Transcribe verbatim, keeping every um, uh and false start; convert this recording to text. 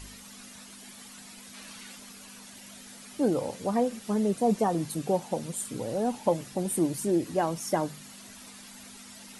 是哦，我还我还没在家里煮过红薯诶，因为红红薯是要消